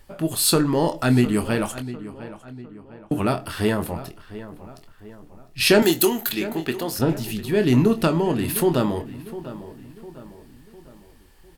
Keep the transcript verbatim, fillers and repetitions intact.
pour seulement améliorer leur pour la réinventer. Jamais donc les compétences individuelles et notamment les fondamentaux